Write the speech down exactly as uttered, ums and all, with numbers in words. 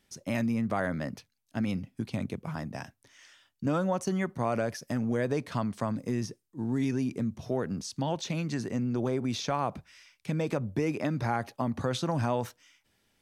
and the environment. I mean, who can't get behind that? Knowing what's in your products and where they come from is really important. Small changes in the way we shop can make a big impact on personal health